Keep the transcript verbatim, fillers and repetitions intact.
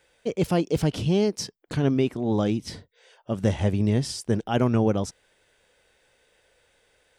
If I if I can't kind of make light of the heaviness, then I don't know what else.